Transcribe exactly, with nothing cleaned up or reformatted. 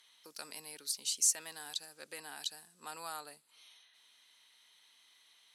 Jsou tam i nejrůznější semináře, webináře, manuály.